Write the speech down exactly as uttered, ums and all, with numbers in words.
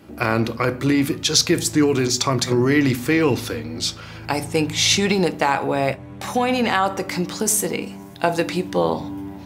And I believe it just gives the audience time to really feel things. I think shooting it that way, pointing out the complicity of the people